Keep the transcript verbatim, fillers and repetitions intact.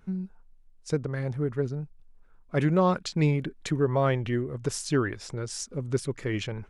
said the man who had risen. "I do not need to remind you of the seriousness of this occasion.